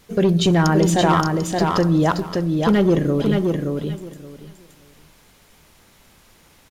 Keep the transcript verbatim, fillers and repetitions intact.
Originale, originale sarà, sarà tuttavia, tuttavia piena di errori. Piena di errori.